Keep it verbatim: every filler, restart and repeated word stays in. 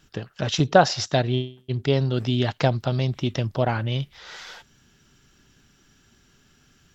La città si sta riempiendo di accampamenti temporanei